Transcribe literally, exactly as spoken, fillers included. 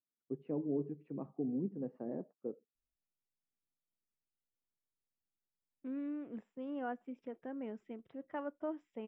Ou tinha algum outro que te marcou muito nessa época? Hum, sim, eu assistia também. Eu sempre ficava torcendo